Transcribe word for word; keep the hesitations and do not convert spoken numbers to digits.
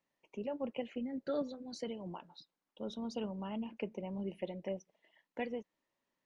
Estilo porque al final todos somos seres humanos. Todos somos seres humanos que tenemos diferentes percepciones